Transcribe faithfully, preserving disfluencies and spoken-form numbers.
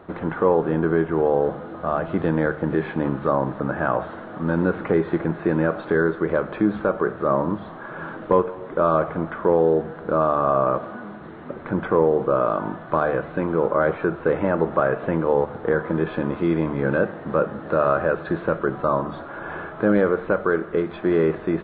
Control the individual uh, heat and air conditioning zones in the house. And in this case, you can see in the upstairs we have two separate zones, both uh, controlled uh, controlled um, by a single, or I should say handled by a single air conditioning heating unit, but uh, has two separate zones. Then we have a separate H V A C